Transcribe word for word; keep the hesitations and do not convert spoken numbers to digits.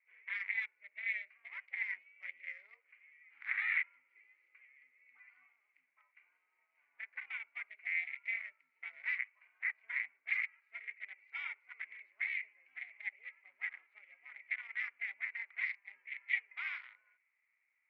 I have today's forecast for you. Ah! The color for today is black. That's right, black, so you can absorb some of these rains and save that heat for winter. So you want to get on out there, wear that black, and be in bar.